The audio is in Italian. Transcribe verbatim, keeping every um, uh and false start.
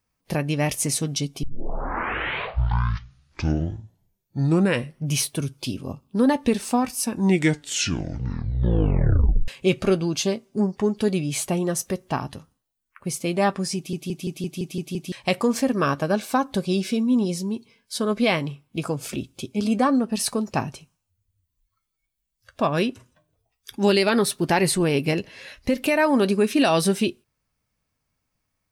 tra diverse soggettività. Non è distruttivo, non è per forza negazione e produce un punto di vista inaspettato. Questa idea positiva è confermata dal fatto che i femminismi sono pieni di conflitti e li danno per scontati. Poi volevano sputare su Hegel perché era uno di quei filosofi